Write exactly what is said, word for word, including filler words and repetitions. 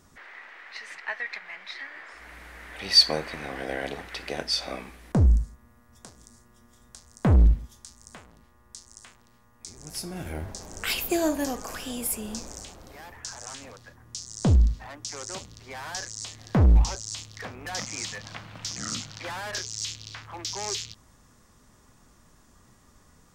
Just other dimensions? What are you smoking over there? I'd love to get some. What's the matter? I feel a little queasy.